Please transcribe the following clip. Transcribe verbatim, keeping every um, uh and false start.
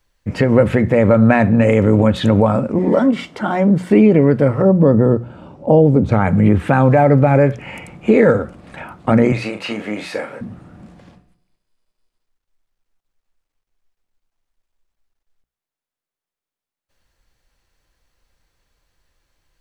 Terrific. They have a matinee every once in a while. Lunchtime theater at the Herberger all the time. And you found out about it here on A Z T V seven.